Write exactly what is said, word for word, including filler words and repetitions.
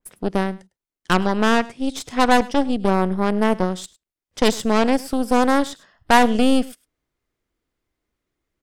بودند. اما مرد هیچ توجهی به آنها نداشت. چشمان سوزانش بر لیف